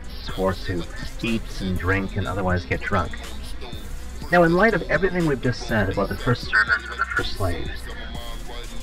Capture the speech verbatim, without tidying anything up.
or to eat and drink and otherwise get drunk. Now, in light of everything we've just said about the first servant or the first slave,